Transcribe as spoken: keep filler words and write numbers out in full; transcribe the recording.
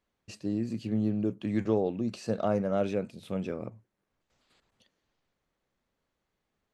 İşteyiz. iki bin yirmi dörtte Euro oldu. İki sene aynen Arjantin son cevabı.